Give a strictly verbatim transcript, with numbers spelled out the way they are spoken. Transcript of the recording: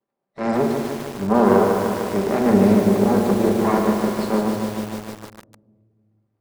And tomorrow the enemy will want to be a part of it, so